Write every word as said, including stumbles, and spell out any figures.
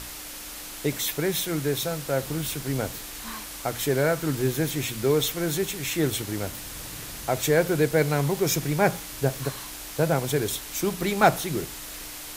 Expresul de Santa Cruz suprimat. Acceleratul de zece și doisprezece și el suprimat. Acceleratul de Pernambuco suprimat. Da, da, da, da, am înțeles. Suprimat, sigur.